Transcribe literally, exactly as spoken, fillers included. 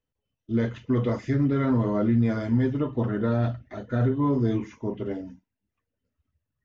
La explotación de la nueva línea de metro correrá a cargo de Euskotren.